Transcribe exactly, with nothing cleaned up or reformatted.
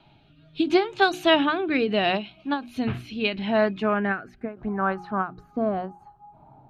He didn't feel so hungry, though, not since he had heard drawn-out scraping noise from upstairs.